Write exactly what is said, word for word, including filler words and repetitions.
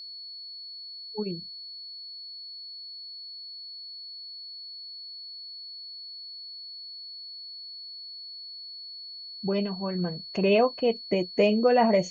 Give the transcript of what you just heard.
Uy, bueno, Holman, creo que te tengo la respuesta.